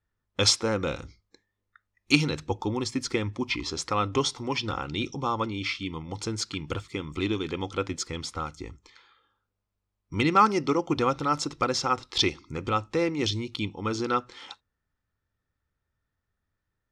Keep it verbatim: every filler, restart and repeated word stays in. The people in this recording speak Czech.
S T B. Ihned po komunistickém puči se stala dost možná nejobávanějším mocenským prvkem v lidově demokratickém státě. Minimálně do roku devatenáct set padesát tři nebyla téměř nikým omezena